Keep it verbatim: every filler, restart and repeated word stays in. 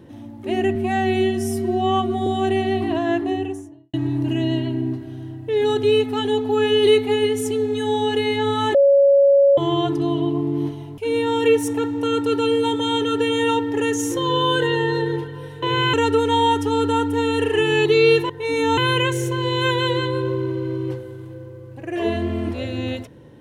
perché il suo amore è per sempre. Lo dicano quelli che il Signore ha riscattato, che ha riscattato dalla mano dell'oppressore, è radunato da terre di e a sé. Prendete